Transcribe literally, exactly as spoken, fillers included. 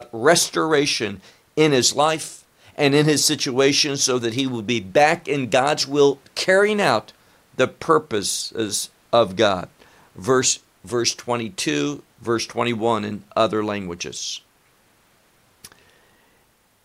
restoration in his life and in his situation so that he will be back in God's will, carrying out the purposes of God. Verse, verse twenty-two, verse twenty-one in other languages.